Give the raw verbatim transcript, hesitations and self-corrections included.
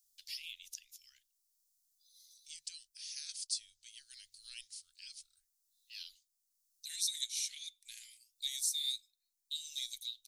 to pay anything for it. You don't have to, but you're going to grind forever. Yeah. There's like a shop now. Like, it's not only the gold